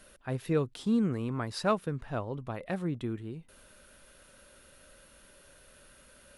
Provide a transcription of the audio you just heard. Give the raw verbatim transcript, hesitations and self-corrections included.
I feel keenly myself impelled by every duty